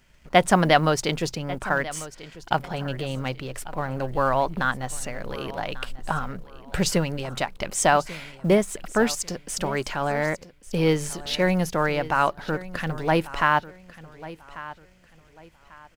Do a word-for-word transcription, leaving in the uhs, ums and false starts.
That's some of the most interesting That's parts of, most interesting of playing a game might be exploring the world, not necessarily like um, pursuing the objective. So this first storyteller is sharing a story about her kind of life path